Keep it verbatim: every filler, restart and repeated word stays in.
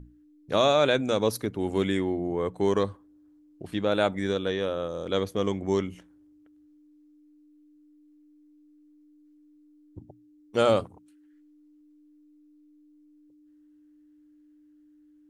اه لعبنا باسكت وفولي وكورة. وفي بقى لعب جديدة اللي هي لعبة اسمها لونج بول. اه